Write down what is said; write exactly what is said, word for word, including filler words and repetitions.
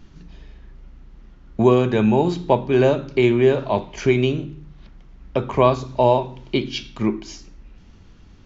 were the most popular area of training across all age groups.